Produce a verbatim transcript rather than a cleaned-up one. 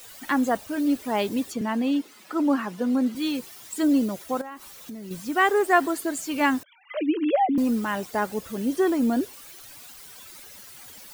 आनजादफोरनिफ्राय मिथिनानै गोमोहाबदोंमोन दि जोंनि नखरा नैजिबा रोजा बोसोर सिगां माल्टा गथ'नि जोलैमोन।